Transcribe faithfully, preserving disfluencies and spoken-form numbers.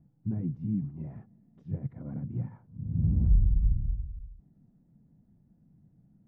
Найди мне Джека Воробья.